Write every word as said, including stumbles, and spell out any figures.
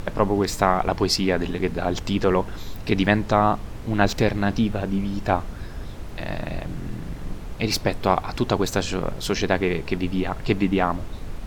È proprio questa la poesia del, che dà il titolo, che diventa un'alternativa di vita ehm, rispetto a, a tutta questa società che, che, vivia, che viviamo.